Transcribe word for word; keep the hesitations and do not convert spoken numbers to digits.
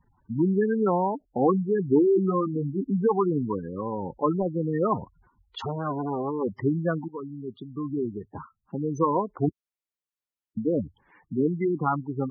문제는요, 언제 뭘 넣었는지 잊어버리는 거예요. 얼마 전에요, 저 된장국 얼린 것 좀 녹여야겠다 하면서 봄인데 냄비에 담고서